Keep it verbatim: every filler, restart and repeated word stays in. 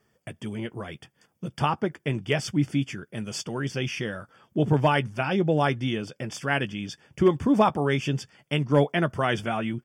at doing it right. The topic and guests we feature and the stories they share will provide valuable ideas and strategies to improve operations and grow enterprise value